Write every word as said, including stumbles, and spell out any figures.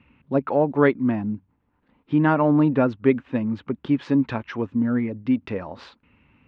Like all great men, he not only does big things but keeps in touch with myriad details.